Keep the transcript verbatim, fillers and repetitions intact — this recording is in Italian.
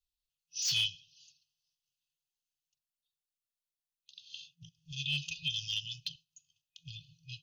Sì. In realtà me la mia mente